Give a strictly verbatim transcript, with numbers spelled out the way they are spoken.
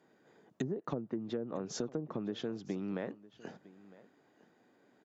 Is it contingent on certain conditions being met?